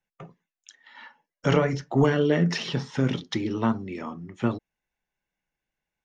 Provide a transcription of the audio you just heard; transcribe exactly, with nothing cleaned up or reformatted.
Yr oedd gweled llythyrdy Lannion fel